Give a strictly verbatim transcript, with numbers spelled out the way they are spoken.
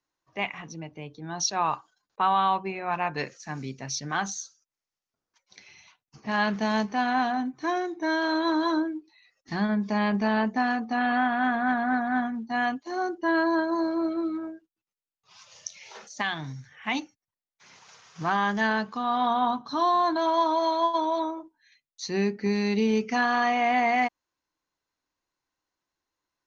で、始めていきましょう。Power of Your Love 賛美いたします。タンタンタンタンタンタンタンタンタンタンタンタンタンさん、はい。我が心作り変え